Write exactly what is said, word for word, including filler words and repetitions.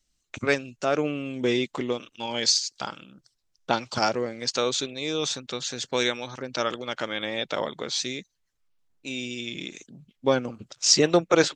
rentar un vehículo no es tan, tan caro en Estados Unidos, entonces podríamos rentar alguna camioneta o algo así. Y bueno, siendo un presupuesto